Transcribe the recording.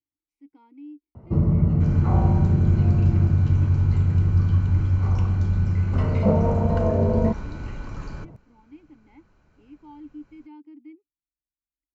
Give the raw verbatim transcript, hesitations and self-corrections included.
परौने कन्नै एह् कॉल कीते जा करदे न।